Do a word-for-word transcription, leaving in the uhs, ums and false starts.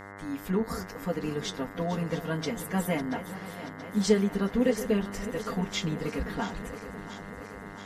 Die Flucht von der Illustratorin der Francesca Senna ist ein Literaturexperte, der Kurt Schneider, erklärt.